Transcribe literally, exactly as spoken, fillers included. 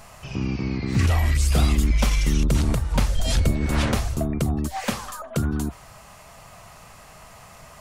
Non-stop.